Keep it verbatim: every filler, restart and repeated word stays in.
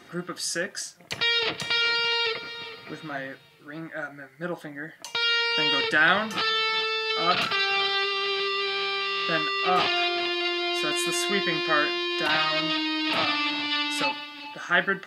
group of six with my ring, uh, my middle finger, then go down, up, then up. So that's the sweeping part, down, up. So the hybrid